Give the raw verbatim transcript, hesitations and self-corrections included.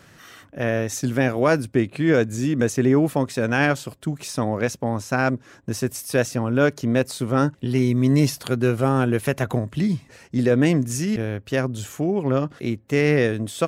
Euh, Sylvain Roy du P Q a dit ben, c'est les hauts fonctionnaires surtout qui sont responsables de cette situation-là, qui mettent souvent les ministres devant le fait accompli. Il a même dit que Pierre Dufour là, était une sorte